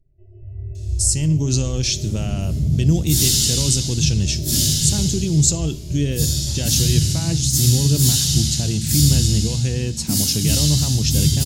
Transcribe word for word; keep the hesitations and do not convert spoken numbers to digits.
سن گذاشت و به نوعی اعتراض خودش رو نشون. سنتوری اون سال توی جشنواره فجر سیمرغ محبوب ترین فیلم از نگاه تماشاگران رو هم مشترکاً